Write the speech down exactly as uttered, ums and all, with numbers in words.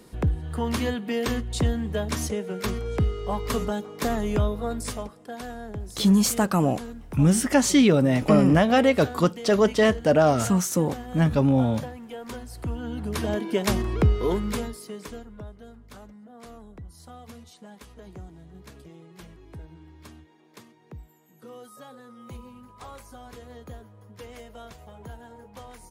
ko'ngil berib chindan sevib oqibatda yolg'on soxta 気にしたかも。難しいよねこの流れがごっちゃごちゃやったら、うん、そうそうなんかもう